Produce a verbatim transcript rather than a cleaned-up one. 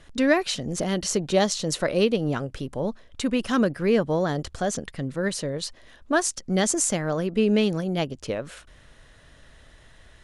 Directions and suggestions for aiding young people to become agreeable and pleasant conversers must necessarily be mainly negative.